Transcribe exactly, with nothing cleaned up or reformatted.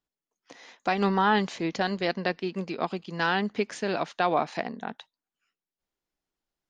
Bei normalen Filtern werden dagegen die originalen Pixel auf Dauer verändert.